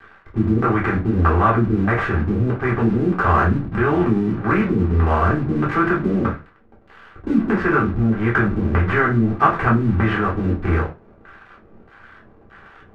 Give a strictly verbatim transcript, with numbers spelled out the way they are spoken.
Together we can build a loving connection to help people of all kinds build and rebuild their lives in the truth of God. Please consider the things you can do during your upcoming Vision of the Appeal.